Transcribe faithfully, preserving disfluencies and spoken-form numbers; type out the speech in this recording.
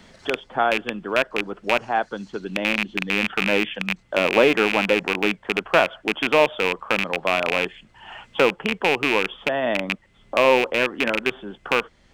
just ties in directly with what happened to the names and the information uh, later when they were leaked to the press, which is also a criminal violation. So people who are saying, oh, every, you know, this is perfect